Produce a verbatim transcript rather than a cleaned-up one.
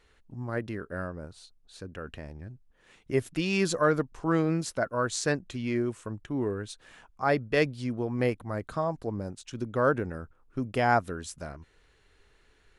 "My dear Aramis," said D'Artagnan, "if these are the prunes that are sent to you from Tours, I beg you will make my compliments to the gardener who gathers them."